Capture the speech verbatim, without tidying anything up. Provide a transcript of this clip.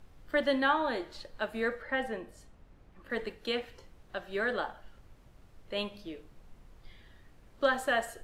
for the knowledge of your presence, and for the gift of your love. Thank you. Bless us